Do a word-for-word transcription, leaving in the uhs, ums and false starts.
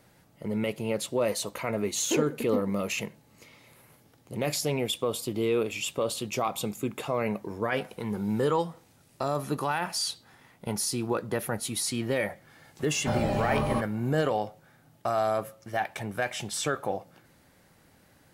and then making its way, so kind of a circular motion. The next thing you're supposed to do is you're supposed to drop some food coloring right in the middle of the glass and see what difference you see there. This should be right in the middle of that convection circle.